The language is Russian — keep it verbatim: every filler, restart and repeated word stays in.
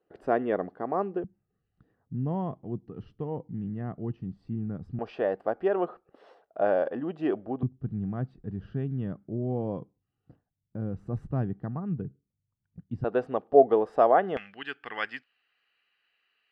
акционером команды. Но вот что меня очень сильно смущает. Во-первых, люди будут принимать решения о составе команды. И, соответственно, по голосованию будет проводить